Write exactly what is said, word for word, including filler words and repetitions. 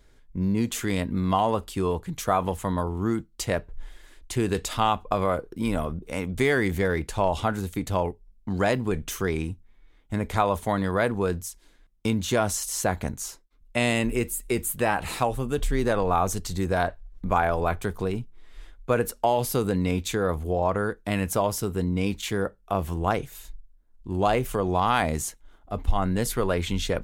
nutrient molecule can travel from a root tip to the top of a, you know, a very, very tall, hundreds of feet tall redwood tree in the California redwoods in just seconds. And it's it's that health of the tree that allows it to do that bioelectrically, but it's also the nature of water, and it's also the nature of life. Life relies upon this relationship